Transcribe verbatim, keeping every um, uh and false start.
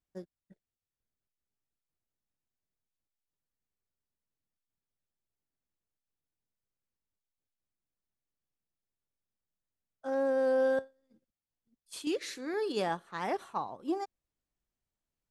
呃，其实也还好，因为